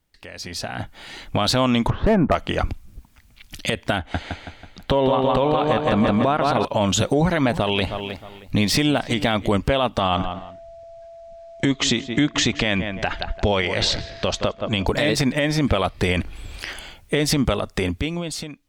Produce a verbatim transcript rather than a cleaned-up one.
sisään, vaan se on niinku sen takia, että tuolla, tuolla että Barsal on se uhrimetalli, niin sillä ikään kuin pelataan yksi, yksi kenttä pois. Tosta, niin kuin ensin, ensin, pelattiin, ensin pelattiin Penguinsin